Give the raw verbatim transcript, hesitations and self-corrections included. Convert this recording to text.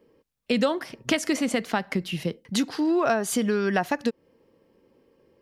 Et donc, qu'est-ce que c'est cette fac que tu fais ? Du coup, euh, c'est le, la fac de